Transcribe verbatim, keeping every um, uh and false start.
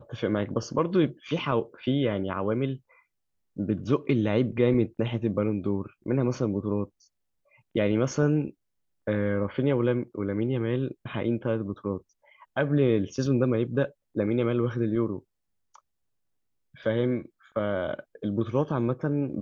اتفق معاك، بس برضو في حو... في يعني عوامل بتزق اللعيب جامد ناحيه البالون دور، منها مثلا بطولات. يعني مثلا آه، رافينيا ولام... ولامين يامال محققين ثلاث بطولات. قبل السيزون ده ما يبدا لامين يامال واخد اليورو، فاهم؟ فالبطولات عامه